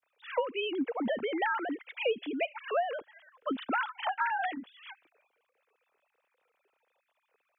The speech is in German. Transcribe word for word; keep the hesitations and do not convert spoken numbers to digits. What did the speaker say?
zudem unter dem Namen Katie Maxwell und zwar permanent.